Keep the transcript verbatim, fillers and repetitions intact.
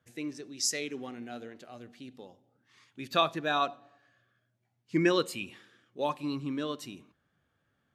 things that we say to one another and to other people. We've talked about humility, walking in humility.